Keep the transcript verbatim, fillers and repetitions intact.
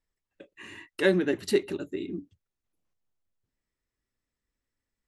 going with a particular theme.